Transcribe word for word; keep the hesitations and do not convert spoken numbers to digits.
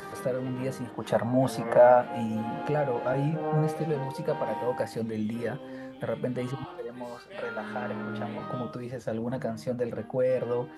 estar un día sin escuchar música y claro, hay un estilo de música para cada ocasión del día. De repente ahí si nos queremos relajar, escuchamos, como tú dices, alguna canción del recuerdo